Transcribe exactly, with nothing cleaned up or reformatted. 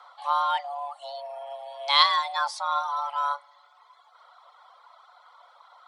قالوا إنا نصارى